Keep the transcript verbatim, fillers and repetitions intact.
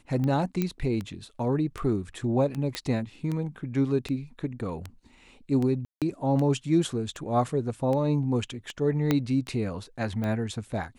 Had not these pages already proved to what an extent human credulity could go, it would be almost useless to offer the following most extraordinary details as matters of fact.